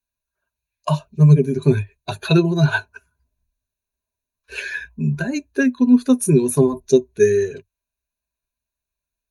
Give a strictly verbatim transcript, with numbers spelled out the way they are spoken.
あ、名前が出てこない。あ、カルボナーラ。ん、大体このふたつに収まっちゃって